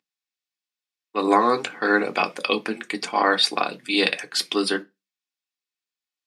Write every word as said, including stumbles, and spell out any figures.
Lalonde heard about the Open Guitar slot via ex-Blizzard